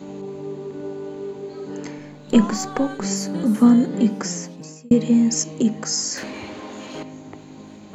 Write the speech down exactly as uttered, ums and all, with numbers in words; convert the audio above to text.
Xbox One X, Series X.